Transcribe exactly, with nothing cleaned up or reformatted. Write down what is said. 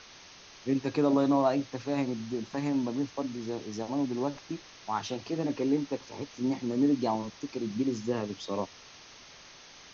انت كده الله ينور عليك، انت فاهم الد- فاهم ما بين فرق ز- زمان ودلوقتي. وعشان كده انا كلمتك في حته ان احنا نرجع ونفتكر الجيل الذهبي بصراحه.